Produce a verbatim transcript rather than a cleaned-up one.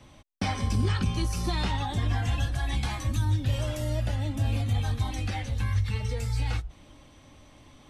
Not this time. You're never gonna get my love. You're never gonna get it. Had your chance.